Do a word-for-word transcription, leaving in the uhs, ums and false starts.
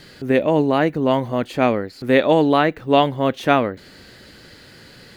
They all like long hot showers. They all like long hot showers.